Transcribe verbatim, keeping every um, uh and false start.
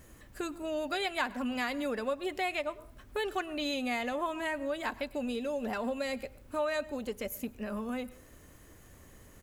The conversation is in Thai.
คือกูก็ยังอยากทำงานอยู่แต่ว่าพี่เต้แกก็เพื่อนคนดีไงแล้วพ่อแม่กูก็อยากให้กูมีลูกแล้วพ่อแม่พ่อแม่กูจะเจ็ดสิบแล้วเฮ้ย